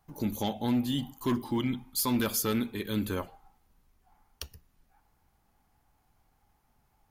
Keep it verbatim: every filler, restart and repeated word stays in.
Comprend Andy Colquhoun, Sanderson et Hunter.